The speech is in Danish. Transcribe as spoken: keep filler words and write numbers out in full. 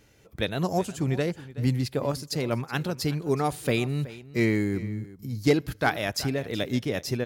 blandt andet autotune i dag, men vi skal også tale om andre ting under fanen. Øh, hjælp, der er tilladt eller ikke er tilladt.